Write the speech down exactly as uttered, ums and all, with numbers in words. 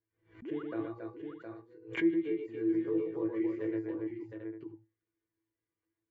three thousand, three thousand, three eight zero zero four three seven one three seven two.